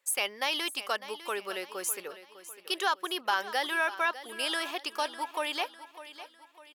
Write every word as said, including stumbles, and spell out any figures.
চেন্নাইলৈ ticket book কৰিবলৈ কৈছিলোঁ, কিন্তু আপুনি বাংগালোৰৰ পৰা পুনেলৈহে টিকট বুক কৰিলে।